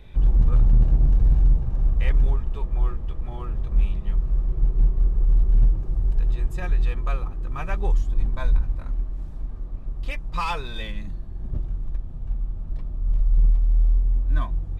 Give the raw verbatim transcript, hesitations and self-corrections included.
YouTube è molto molto molto meglio. Tangenziale già imballata, ma ad agosto è imballata, che palle. No,